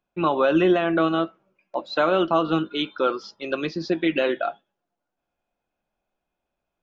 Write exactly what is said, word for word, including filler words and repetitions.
He became a wealthy landowner of several thousand acres in the Mississippi Delta.